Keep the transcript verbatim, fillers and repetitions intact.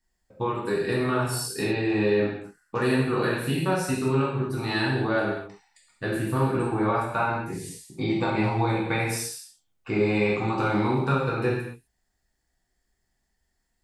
deporte. Es más, eh, por ejemplo, el FIFA sí tuve la oportunidad de jugar. El FIFA lo jugué bastante y también jugué el PES, que como también me gusta bastante